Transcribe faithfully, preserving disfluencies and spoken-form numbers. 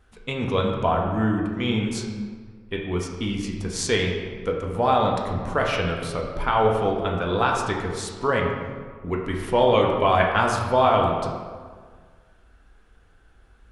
England by rude means it was easy to see that the violent compression of so powerful and elastic a spring would be followed by as violent